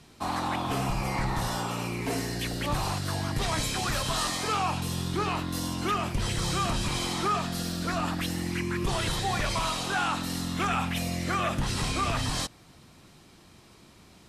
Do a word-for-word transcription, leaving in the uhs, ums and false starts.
To jest moja mantra!